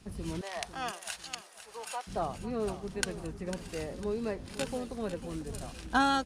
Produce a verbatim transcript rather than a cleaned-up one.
私もね、すごかった。今送ってたけど違って、もう今ここのとこまで混んでた。ああ。